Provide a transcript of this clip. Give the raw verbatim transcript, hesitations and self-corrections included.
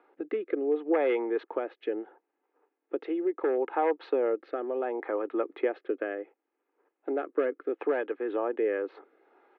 The deacon was weighing this question, but he recalled how absurd Samolenko had looked yesterday, and that broke the thread of his ideas.